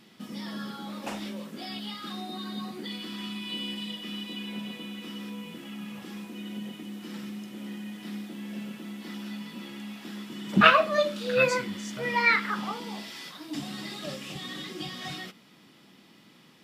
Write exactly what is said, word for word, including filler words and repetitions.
开始比赛。